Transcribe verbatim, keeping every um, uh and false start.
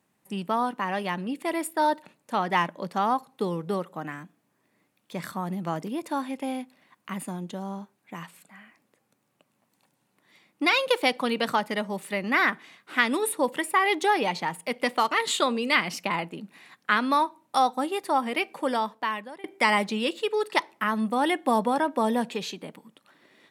دیوار برایم میفرستاد تا در اتاق دور دور کنم که خانواده طاهره از آنجا رفتند. نه اینکه فکر کنی به خاطر حفره، نه، هنوز حفره سر جایش است. اتفاقا شومینه‌اش کردیم. اما آقای طاهره کلاهبردار درجه یکی بود که اموال بابا را بالا کشیده بود.